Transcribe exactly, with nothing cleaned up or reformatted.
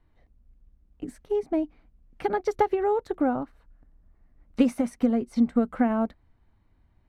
"Excuse me, can I just have your autograph?" This escalates into a crowd.